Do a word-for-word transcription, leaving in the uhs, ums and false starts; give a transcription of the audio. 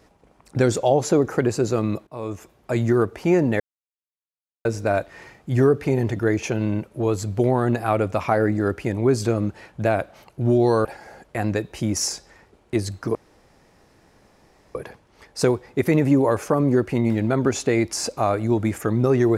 There's also a criticism of a European narrative as that European integration was born out of the higher European wisdom that war and that peace is good. So if any of you are from European Union member states, uh, you will be familiar with